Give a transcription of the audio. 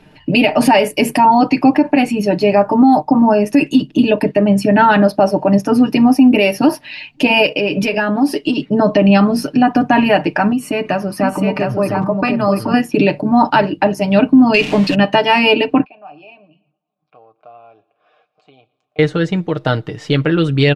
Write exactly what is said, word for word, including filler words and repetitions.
Mira, o sea, es, es caótico que preciso llega como, como esto y, y lo que te mencionaba nos pasó con estos últimos ingresos que eh, llegamos y no teníamos la totalidad de camisetas, o sea, como que Camisetas, o fue sea, como como que fue penoso como... decirle como al, al señor como, "Ey, ponte una talla L porque no hay M". Total. Sí. Eso es importante. Siempre los viernes